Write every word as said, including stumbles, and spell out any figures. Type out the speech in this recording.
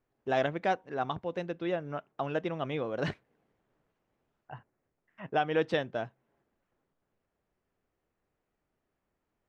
La gráfica, la más potente tuya, no- aún la tiene un amigo, ¿verdad? La mil ochenta.